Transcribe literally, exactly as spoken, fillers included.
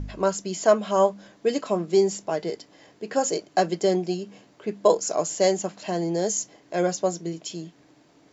must be somehow really convinced by it, because it evidently cripples our sense of cleanliness and responsibility.